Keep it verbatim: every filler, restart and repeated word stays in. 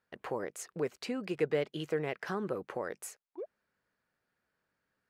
ports with two gigabit Ethernet combo ports.